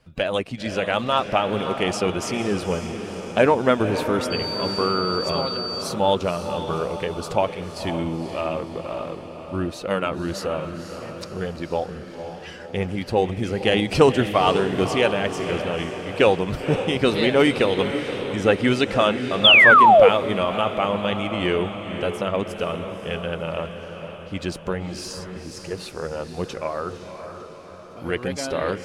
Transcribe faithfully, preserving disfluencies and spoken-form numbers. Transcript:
Like he's like, I'm not when okay. So the scene is when I don't remember his first name. Umber, Small um, John, Small John Umber. Okay, was talking to uh, uh, Roose or not Roose, um, Ramsay Bolton, and he told him, he's like, yeah, you killed your father. And he goes, he had an accent. He goes, no, you, you killed him. He goes, we know you killed him. He's like, he was a cunt. I'm not fucking bound. You know, I'm not bowing my knee to you. That's not how it's done. And then uh, he just brings his gifts for them, which are Rick and Stark.